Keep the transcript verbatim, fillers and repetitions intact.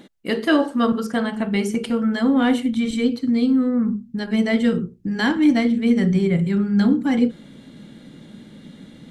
Eu tô com uma música na cabeça que eu não acho de jeito nenhum. Na verdade, eu, na verdade verdadeira, eu não parei